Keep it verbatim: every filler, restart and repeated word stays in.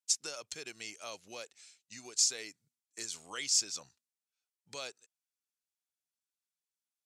It's the epitome of what you would say is racism. But